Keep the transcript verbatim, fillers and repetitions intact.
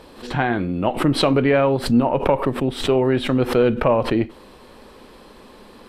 hand, not from somebody else, not apocryphal stories from a third party.